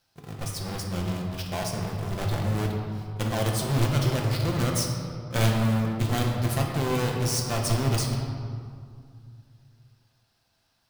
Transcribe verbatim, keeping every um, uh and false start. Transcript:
was zum Beispiel die Straßen und so weiter angeht. Ähm, aber dazu gehört natürlich auch der Stromnetz. Ähm, ich meine, de facto ist es gerade so, dass wir